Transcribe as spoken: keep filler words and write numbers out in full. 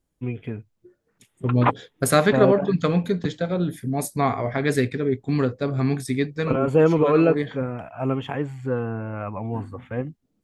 من كده. في الموضوع. بس على فكرة برضو انت ممكن تشتغل في مصنع او حاجة زي كده، بيكون مرتبها مجزي جدا انا زي ما بقول وشغلانة لك، مريحة. انا مش عايز آه، ابقى موظف، فاهم؟